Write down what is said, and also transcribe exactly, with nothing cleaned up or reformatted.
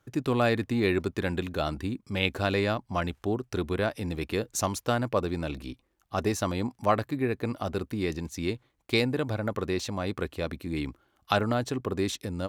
ആയിരത്തി തൊള്ളായിരത്തി എഴുപത്തിരണ്ടിൽ ഗാന്ധി മേഘാലയ, മണിപ്പൂർ, ത്രിപുര എന്നിവയ്ക്ക് സംസ്ഥാന പദവി നൽകി, അതേസമയം വടക്കുകിഴക്കൻ അതിർത്തി ഏജൻസിയെ കേന്ദ്രഭരണ പ്രദേശമായി പ്രഖ്യാപിക്കുകയും അരുണാചൽ പ്രദേശ് എന്ന്